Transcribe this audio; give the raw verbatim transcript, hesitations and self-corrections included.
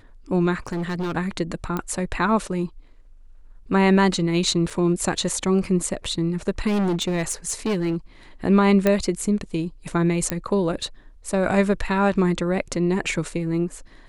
or Macklin had not acted the part so powerfully. My imagination formed such a strong conception of the pain the Jewess was feeling, and my inverted sympathy, if I may so call it, so overpowered my direct and natural feelings,